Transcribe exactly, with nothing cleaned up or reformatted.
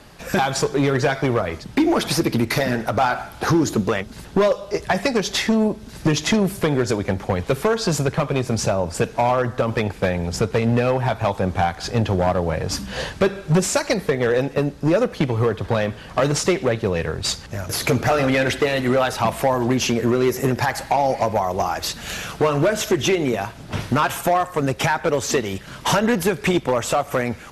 Absolutely, you're exactly right. Be more specific if you can about who's to blame. Well, I think there's two there's two fingers that we can point. The first is the companies themselves that are dumping things that they know have health impacts into waterways. But the second finger, and, and the other people who are to blame, are the state regulators. Yeah, it's compelling when you understand it, you realize how far-reaching it really is. It impacts all of our lives. Well, in West Virginia, not far from the capital city, hundreds of people are suffering